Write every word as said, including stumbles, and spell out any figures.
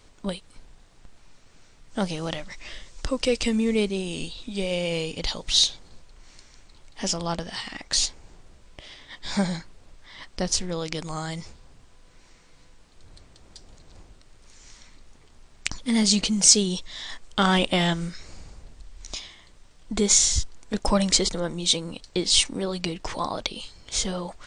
Wait. Okay, whatever. Poke community. Yay, it helps. Has a lot of the hacks. That's a really good line. And as you can see, I am... This recording system I'm using is really good quality. So,